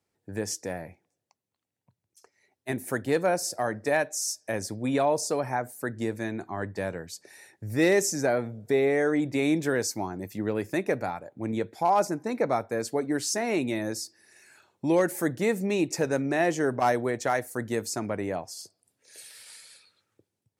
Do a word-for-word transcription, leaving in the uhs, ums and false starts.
this day. And forgive us our debts as we also have forgiven our debtors. This is a very dangerous one if you really think about it. When you pause and think about this, what you're saying is, Lord, forgive me to the measure by which I forgive somebody else.